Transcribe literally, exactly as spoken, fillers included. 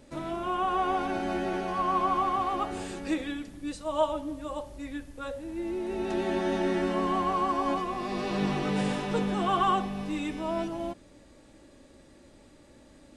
Il bisogno, il pericolo, cattivano.